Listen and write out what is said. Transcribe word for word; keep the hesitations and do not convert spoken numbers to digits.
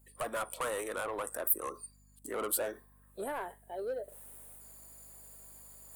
by not playing, and I don't like that feeling. You know what I'm saying? Yeah, I get it.